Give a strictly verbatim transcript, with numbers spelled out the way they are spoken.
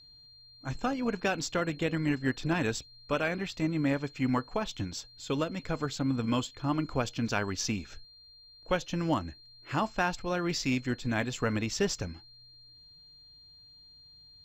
I thought you would have gotten started getting rid of your tinnitus, but I understand you may have a few more questions, so let me cover some of the most common questions I receive. Question one. How fast will I receive your tinnitus remedy system?